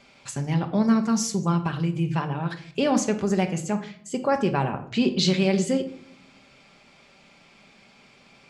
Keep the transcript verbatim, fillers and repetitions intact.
personnel, on entend souvent parler des valeurs et on se fait poser la question, c'est quoi tes valeurs? Puis j'ai réalisé